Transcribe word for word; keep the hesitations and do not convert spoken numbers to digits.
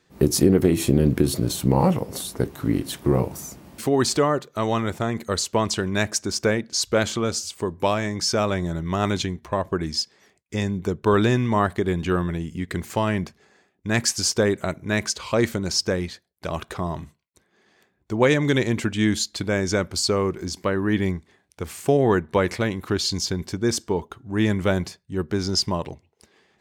It's innovation in business models that creates growth. Before we start, I want to thank our sponsor, Next Estate, specialists for buying, selling and managing properties in the Berlin market in Germany. You can find Next Estate at next dash estate dot com. The way I'm going to introduce today's episode is by reading the foreword by Clayton Christensen to this book, Reinvent Your Business Model.